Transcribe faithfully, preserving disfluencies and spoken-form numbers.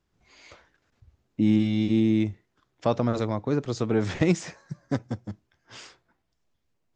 E falta mais alguma coisa para sobrevivência?